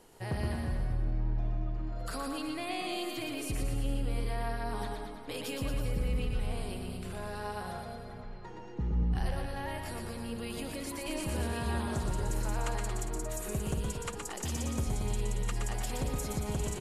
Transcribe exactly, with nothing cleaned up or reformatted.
Call me names, baby, scream it out. Make it worth it, baby, make me proud. I don't like company, but you can stay around. You're fine, free. I can't tame, I can't tame.